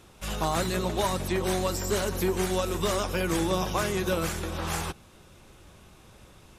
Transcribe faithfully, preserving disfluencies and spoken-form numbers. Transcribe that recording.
عن الغاتئ والساتئ والباحر وحيدا